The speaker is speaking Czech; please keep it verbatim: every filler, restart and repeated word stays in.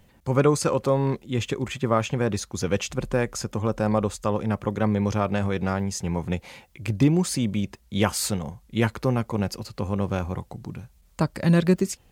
Povedou se o tom ještě určitě vášnivé diskuze. Ve čtvrtek se tohle téma dostalo i na program mimořádného jednání sněmovny. Kdy musí být jasno, jak to nakonec od toho nového roku bude? Tak energetický